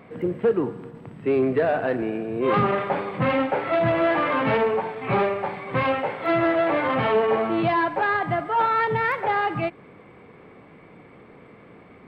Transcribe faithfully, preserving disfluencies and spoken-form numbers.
Tintadu siin ja'anii